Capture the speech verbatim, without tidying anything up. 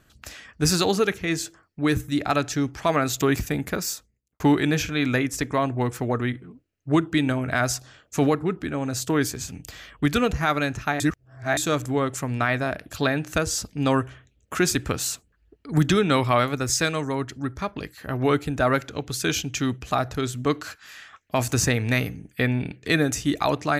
This is also the case with the other two prominent Stoic thinkers, who initially laid the groundwork for what we would be known as for what would be known as Stoicism. We do not have an entire preserved work from neither Cleanthes nor Chrysippus. We do know, however, that Zeno wrote Republic, a work in direct opposition to Plato's book of the same name. In, in it, he outlined